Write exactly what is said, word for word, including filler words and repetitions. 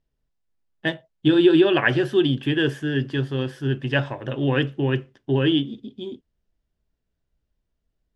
哎，有有有哪些书你觉得是就说是比较好的？我我我一一